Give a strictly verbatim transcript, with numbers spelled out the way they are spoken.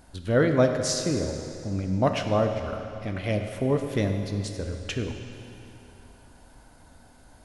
It was very like a seal, only much larger, and had four fins instead of two.